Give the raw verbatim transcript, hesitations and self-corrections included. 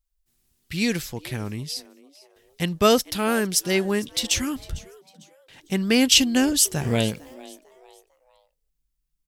beautiful counties, and both times they went to Trump. And Manchin knows that. Right.